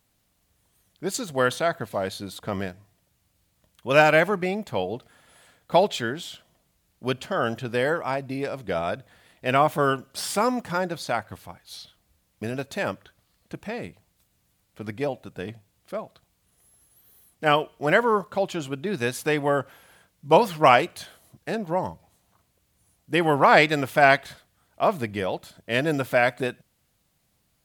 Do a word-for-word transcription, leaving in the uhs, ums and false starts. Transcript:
This is where sacrifices come in. Without ever being told, cultures would turn to their idea of God and offer some kind of sacrifice in an attempt to pay for the guilt that they felt. Now, whenever cultures would do this, they were both right and wrong. They were right in the fact of the guilt and in the fact that